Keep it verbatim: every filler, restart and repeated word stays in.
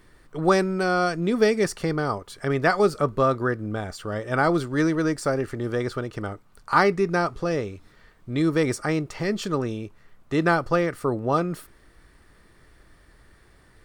When uh, New Vegas came out, I mean, that was a bug-ridden mess, right? And I was really, really excited for New Vegas when it came out. I did not play New Vegas. I intentionally did not play it for one